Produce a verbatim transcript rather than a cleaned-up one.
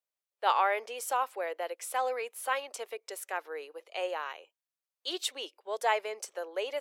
the R and D software that accelerates scientific discovery with A I. Each week, we'll dive into the latest